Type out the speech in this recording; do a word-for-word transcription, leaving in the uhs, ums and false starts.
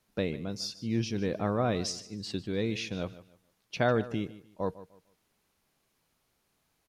Payments usually arise in situations of charity or